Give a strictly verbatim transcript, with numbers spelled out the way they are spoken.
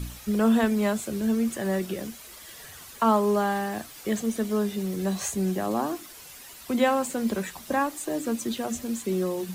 mnohem, měla jsem mnohem víc energie. Ale já jsem se vyloženě nasnídala, udělala jsem trošku práce, zacvičila jsem si jogu.